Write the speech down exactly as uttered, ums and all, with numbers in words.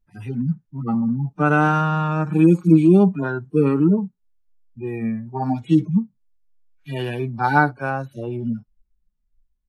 Vamos para Río Frío, para el pueblo de Guamachito, y ahí hay vacas, hay una